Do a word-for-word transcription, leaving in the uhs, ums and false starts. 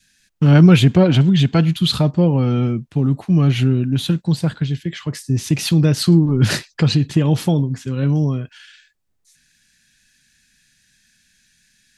Ouais, moi, j'ai pas, j'avoue que j'ai pas du tout ce rapport. Euh, pour le coup, moi, je, le seul concert que j'ai fait, que je crois que c'était Section d'Assaut euh, quand j'étais enfant. Donc, c'est vraiment. euh,